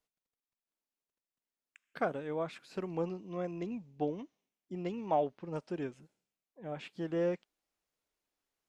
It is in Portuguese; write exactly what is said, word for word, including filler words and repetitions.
Cara, eu acho que o ser humano não é nem bom e nem mal por natureza. Eu acho que ele é